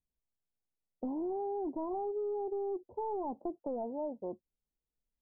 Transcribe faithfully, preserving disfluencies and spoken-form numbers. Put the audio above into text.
あー、場合による、今日はちょっとやばいぞ